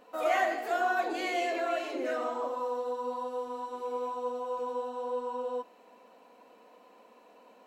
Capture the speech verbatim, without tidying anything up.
tylko nie imię.